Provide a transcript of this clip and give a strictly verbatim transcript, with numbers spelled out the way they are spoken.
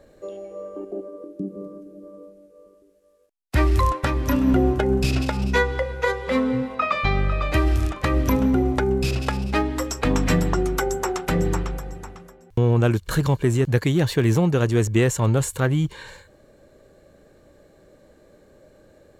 On a le très grand plaisir d'accueillir sur les ondes de Radio S B S en Australie